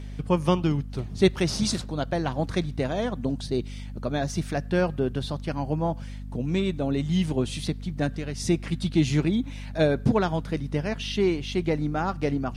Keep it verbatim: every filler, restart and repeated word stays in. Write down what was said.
Épreuve vingt-deux août. C'est précis, c'est ce qu'on appelle la rentrée littéraire, donc c'est quand même assez flatteur de, de sortir un roman qu'on met dans les livres susceptibles d'intéresser critiques et jury euh, pour la rentrée littéraire chez, chez Gallimard, Gallimard